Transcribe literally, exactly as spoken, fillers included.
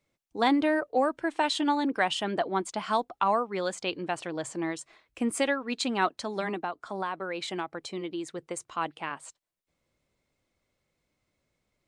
Lender or professional in Gresham that wants to help our real estate investor listeners, consider reaching out to learn about collaboration opportunities with this podcast.